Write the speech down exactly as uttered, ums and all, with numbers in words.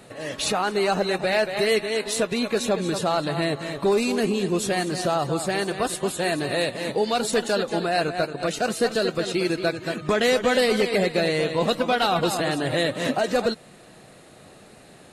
शान अहले बैत देख सभी के सब मिसाल हैं, कोई नहीं हुसैन सा, हुसैन बस हुसैन है। उमर से चल उमैर तक, बशर से चल बशीर तक, बड़े बड़े ये कह गए बहुत बड़ा हुसैन है। अजब